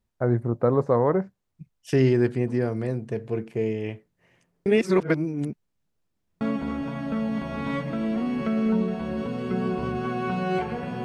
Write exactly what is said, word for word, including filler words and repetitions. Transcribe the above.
A disfrutar los sabores. Sí, definitivamente, porque eso, pues,